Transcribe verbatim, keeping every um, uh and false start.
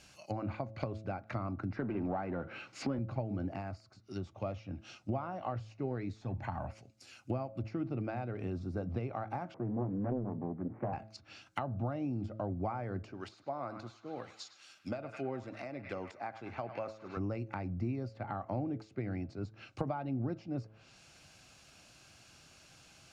on HuffPost dot com, contributing writer Flynn Coleman asks this question: why are stories so powerful? Well, the truth of the matter is, is that they are actually more memorable than facts. Our brains are wired to respond to stories. Metaphors and anecdotes actually help us to relate ideas to our own experiences, providing richness.